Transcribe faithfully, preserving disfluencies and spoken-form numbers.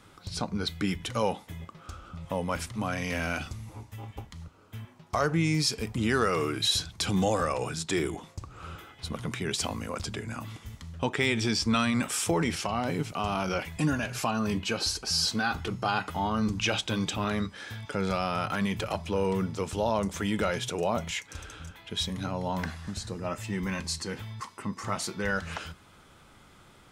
Something just beeped. Oh, oh my my uh, Arby's Euros tomorrow is due. So my computer's telling me what to do now. Okay, it is nine forty-five. Uh, the internet finally just snapped back on just in time because uh, I need to upload the vlog for you guys to watch. Just seeing how long. I've still got a few minutes to compress it there.